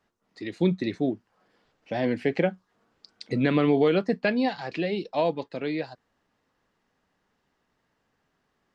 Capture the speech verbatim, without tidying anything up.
تليفون تليفون، فاهم الفكره؟ انما الموبايلات التانية هتلاقي اه بطاريه هت...